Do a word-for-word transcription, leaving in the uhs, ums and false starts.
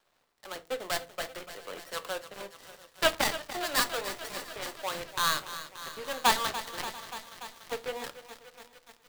and like chicken breast is like basically still protein. So yeah, just from a natural nutrition standpoint, um, if you can find like nice chicken